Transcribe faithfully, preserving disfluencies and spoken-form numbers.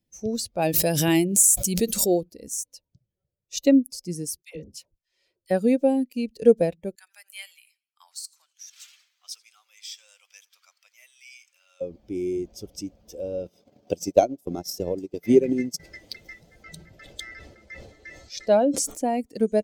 Fußballvereins, die bedroht ist. Stimmt dieses Bild? Darüber gibt Roberto Campagnelli Auskunft. Also mein Name ist äh, Roberto Campagnelli. Ich bin zurzeit äh, Präsident vom S C Holligen vierundneunzig. Stolz zeigt Roberto